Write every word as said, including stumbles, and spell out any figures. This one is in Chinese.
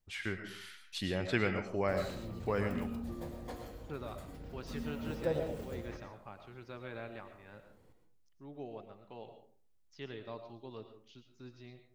去体验这边的户外户外运动。是的，我其实之前有过一个想法，就是在未来两年，如果我能够积累到足够的资资金，